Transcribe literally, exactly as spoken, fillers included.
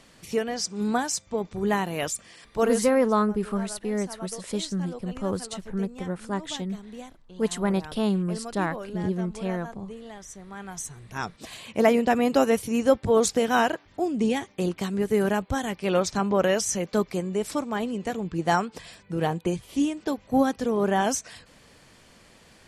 más populares. Por it was very long before her spirits were sufficiently composed to permit the reflection, which when it came was dark and even terrible. El ayuntamiento ha decidido postergar un día el cambio de hora para que los tambores se toquen de forma ininterrumpida durante ciento cuatro horas